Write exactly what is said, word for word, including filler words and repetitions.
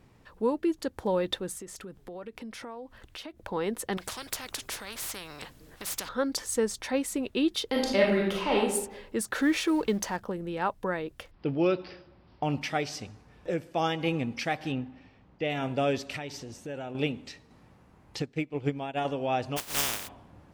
will be deployed to assist with border control, checkpoints and contact tracing. Mister Hunt says tracing each and every case is crucial in tackling the outbreak. The work on tracing, of finding and tracking down those cases that are linked to people who might otherwise not know